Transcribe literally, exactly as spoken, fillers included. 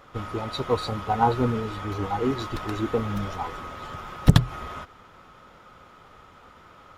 Confiança que els centenars de milers d'usuaris dipositen en nosaltres.